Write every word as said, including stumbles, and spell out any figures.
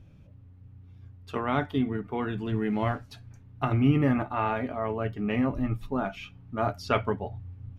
Taraki reportedly remarked, "Amin and I are like nail and flesh, not separable".